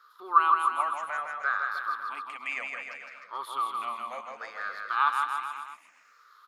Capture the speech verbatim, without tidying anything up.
four-ounce largemouth bass from Lake Camille, also known locally as bass.